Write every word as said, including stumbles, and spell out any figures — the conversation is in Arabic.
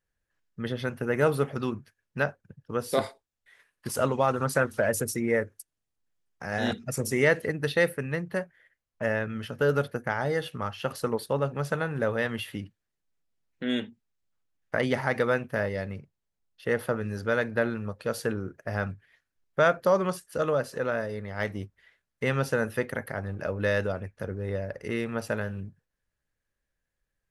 مش عشان تتجاوزوا الحدود، لا، انتوا بس صح. تسألوا بعض مثلا في أساسيات. آه، امم. أساسيات أنت شايف إن أنت آه، مش هتقدر تتعايش مع الشخص اللي قصادك مثلا لو هي مش فيه. امم. فأي حاجة بقى أنت يعني شايفها بالنسبة لك ده المقياس الأهم. فبتقعدوا مثلا تسألوا أسئلة يعني عادي. إيه مثلا فكرك عن الأولاد وعن التربية؟ إيه مثلا